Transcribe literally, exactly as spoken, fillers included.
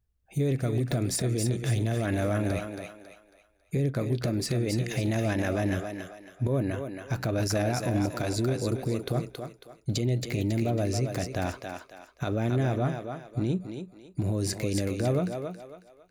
Yoweri Kaguta Museveni aine abaana bangahe? Yoweri Kaguta Museveni aine abaana bana, boona akabazaara omukazi we orikwetwa Janet Kainembabazi Kataaha. Abaana aba ni Muhoozi Kainerugaba,